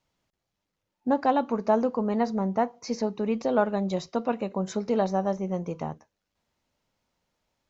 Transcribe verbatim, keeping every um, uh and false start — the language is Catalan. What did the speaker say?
No cal aportar el document esmentat si s'autoritza l'òrgan gestor perquè consulti les dades d'identitat.